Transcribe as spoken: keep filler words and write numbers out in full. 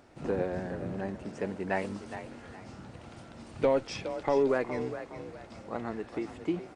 The nineteen seventy-nine Dodge Power Wagon one hundred fifty.